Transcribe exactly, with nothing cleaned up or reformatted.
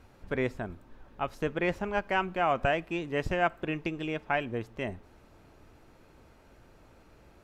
Separation. अब separation का काम क्या होता है कि जैसे आप प्रिंटिंग के लिए फाइल भेजते हैं